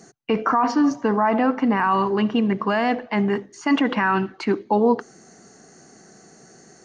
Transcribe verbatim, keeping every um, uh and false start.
It crosses the Rideau Canal linking the Glebe and the Centretown to Old